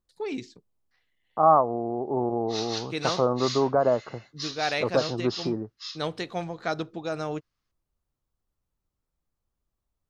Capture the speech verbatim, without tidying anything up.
com isso. Ah, o, o... Que tá não... falando do Gareca. Do Gareca não ter, com... não ter convocado o Pulga na última.